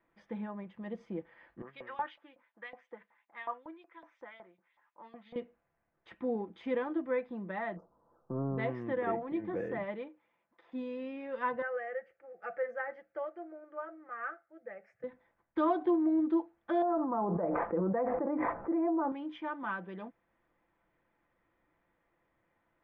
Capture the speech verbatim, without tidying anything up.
Dexter realmente merecia. Porque eu acho que Dexter é a única série onde, tipo, tirando Breaking Bad, hum, Dexter é a única Bad. série que a galera, tipo, apesar de todo mundo amar o Dexter, todo mundo ama o Dexter. O Dexter é extremamente amado. Ele é um